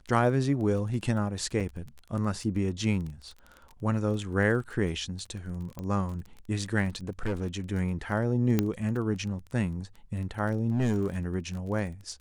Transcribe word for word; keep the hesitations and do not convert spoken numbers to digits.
Drive as he will, he cannot escape it, unless he be a genius, one of those rare creations to whom alone is granted the privilege of doing entirely new and original things in entirely new and original ways.